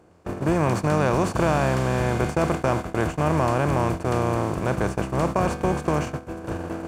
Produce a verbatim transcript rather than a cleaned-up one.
Bija mums nelieli uzkrājumi, bet sapratām, ka priekš normāla remonta nepieciešami vēl pāris tūkstoši.